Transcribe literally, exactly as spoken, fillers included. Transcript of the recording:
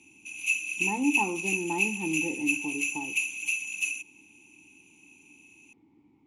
nine thousand nine hundred forty-five.